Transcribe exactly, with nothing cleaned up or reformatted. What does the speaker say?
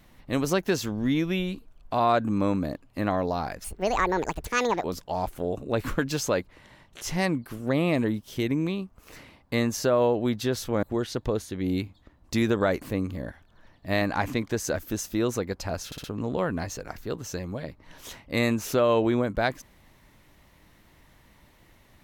And it was like this really odd moment in our lives. Really odd moment. Like the timing of it was awful. Like we're just like, ten grand, are you kidding me? And so we just went, we're supposed to be, do the right thing here. And I think this this feels like a test from the Lord. And I said, I feel the same way. And so we went back.